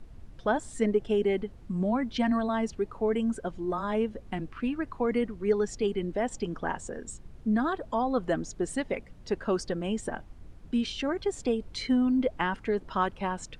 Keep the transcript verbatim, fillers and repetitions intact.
Plus syndicated more generalized recordings of live and pre-recorded real estate investing classes, not all of them specific to Costa Mesa. Be sure to stay tuned after the podcast